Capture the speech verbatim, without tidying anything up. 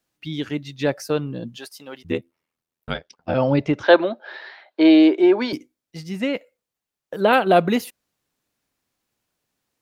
puis Reggie Jackson, Justin Holiday, ouais. euh, ont été très bons. Et, et oui, je disais, là, la blessure